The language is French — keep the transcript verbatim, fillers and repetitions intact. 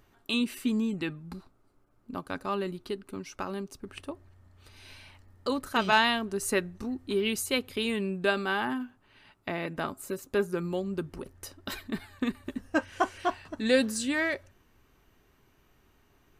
infini de boue. Donc encore le liquide, comme je parlais un petit peu plus tôt. Au travers de cette boue, il réussit à créer une demeure euh, dans cette espèce de monde de bouette. Le dieu